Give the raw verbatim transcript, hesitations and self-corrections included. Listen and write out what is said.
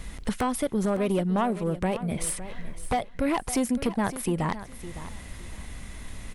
The faucet was already a marvel of brightness, but perhaps Susan could not see that.